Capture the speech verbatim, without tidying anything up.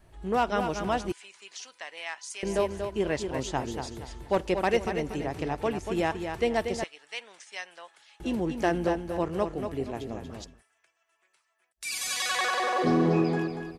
No hagamos más difícil su tarea siendo irresponsables, porque parece mentira que la policía tenga que seguir denunciando y multando por no cumplir las normas.